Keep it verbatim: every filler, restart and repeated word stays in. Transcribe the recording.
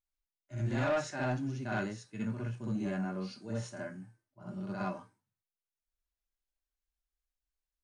Empleaba escalas musicales que no correspondían a los western cuando tocaba.